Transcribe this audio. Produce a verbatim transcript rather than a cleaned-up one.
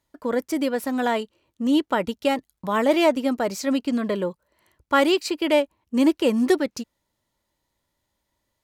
കുറച്ച് ദിവസങ്ങളായി നീ പഠിക്കാൻ വളരെയധികം പരിശ്രമിക്കുന്നുണ്ടല്ലോ; പരീക്ഷയ്ക്കിടെ നിനക്ക് എന്ത് പറ്റി?